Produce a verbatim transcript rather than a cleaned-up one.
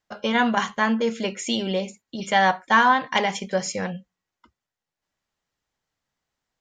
eran bastante flexibles y se adaptaban a la situación.